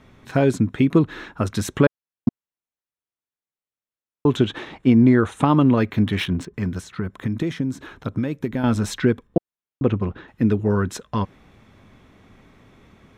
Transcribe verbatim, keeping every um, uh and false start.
thousand people as displaced resulted in near famine-like conditions in the Strip, conditions that make the Gaza Strip uninhabitable, in the words of